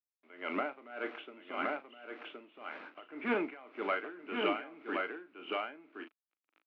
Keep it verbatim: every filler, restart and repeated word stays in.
In mathematics and science. Mathematics and science. A computing calculator designed, calculator designed for